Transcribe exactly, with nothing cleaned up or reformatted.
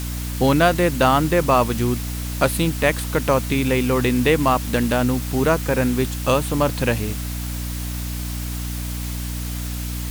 ਉਨ੍ਹਾਂ ਦੇ ਦਾਨ ਦੇ ਬਾਵਜੂਦ ਅਸੀਂ ਟੈਕਸ ਕਟੌਤੀ ਲਈ ਲੋੜੀਂਦੇ ਮਾਪਦੰਡਾਂ ਨੂੰ ਪੂਰਾ ਕਰਨ ਵਿੱਚ ਅਸਮਰੱਥ ਰਹੇ।